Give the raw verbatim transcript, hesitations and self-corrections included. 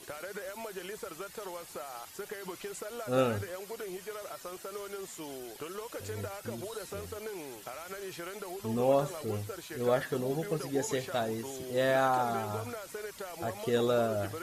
tare da 'yan majalisar zartarwarsa suka yi bikin sallah tare da 'yan gudun hijirar a sansanoninsu tun lokacin da aka bude sansanin a ranar ishirin da hudu ga watan Agustar shekarar dubu biyu da goma sha hudu. É a... aquela...